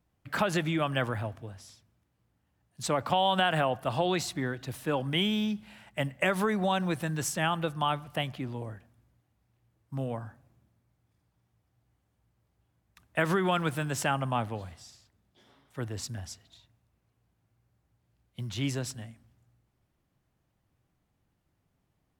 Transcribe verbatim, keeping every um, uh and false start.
Because of you, I'm never helpless. And so I call on that help, the Holy Spirit, to fill me and everyone within the sound of my, thank you, Lord, more. Everyone within the sound of my voice for this message. In Jesus' name.